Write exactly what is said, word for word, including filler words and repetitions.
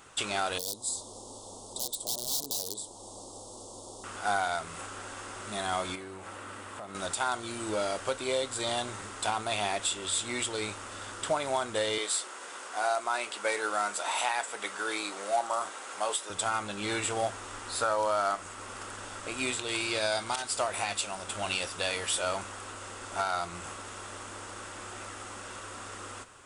hatching out eggs. It takes twenty-nine days. Um, you know, you from the time you uh, put the eggs in, the time they hatch is usually twenty-one days. Uh, my incubator runs a half a degree warmer most of the time than usual, so uh, it usually uh, mine start hatching on the twentieth day or so. Um,